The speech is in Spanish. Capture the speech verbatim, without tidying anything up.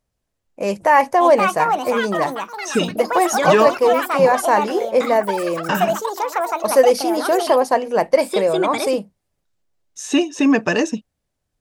Está, está buena Está, está esa, buena es esa, es linda. linda. Sí. Después, Después, otra yo, que vi que va a salir es la de... mm, o sea, de Ginny y George ya va a salir la tres, creo, ¿no? Sí. Sí, sí, me parece.